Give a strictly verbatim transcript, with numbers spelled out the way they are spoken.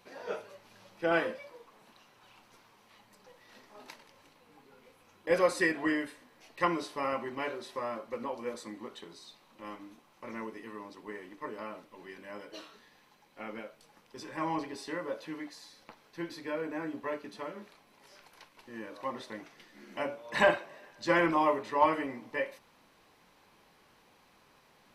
Okay. As I said, we've come this far, we've made it this far, but not without some glitches. Um, I don't know whether everyone's aware. You probably are aware now that uh, about, is it, how long ago, Sarah? About two weeks, two weeks ago now you broke your toe? Yeah, it's quite interesting. Uh, Jane and I were driving back